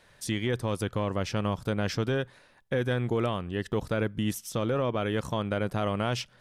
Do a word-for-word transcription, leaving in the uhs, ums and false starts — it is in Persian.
موسیقی تازه‌کار و شناخته نشده، ادن گلان یک دختر بیست ساله را برای خواندن ترانه‌اش